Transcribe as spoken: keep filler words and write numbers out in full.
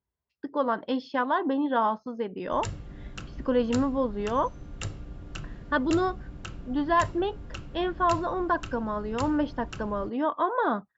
Sık olan eşyalar beni rahatsız ediyor. Psikolojimi bozuyor. Ha, bunu düzeltmek en fazla on dakikamı alıyor, on beş dakikamı alıyor ama